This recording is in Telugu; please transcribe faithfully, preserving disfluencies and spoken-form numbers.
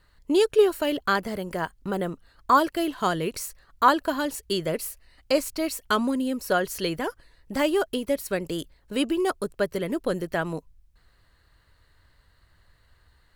న్యూక్లియోఫైల్ ఆధారంగా మనం alkyl halides, alcohols ఈథర్స్, esters ammonium salts లేదా థయోఈథర్స్ వంటి విభిన్న ఉత్పత్తులను పొందుతాము.